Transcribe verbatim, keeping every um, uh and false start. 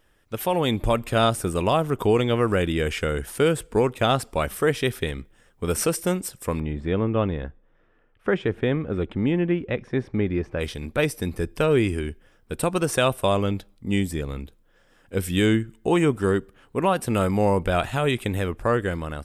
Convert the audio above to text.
The following podcast is a live recording of a radio show first broadcast by Fresh F M with assistance from New Zealand On Air. Fresh F M is a community access media station based in Te Tauihu, the top of the South Island, New Zealand. If you or your group would like to know more about how you can have a program on our